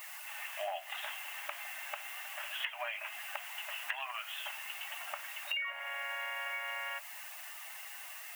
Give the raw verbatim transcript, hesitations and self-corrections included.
waltz, swing, blues.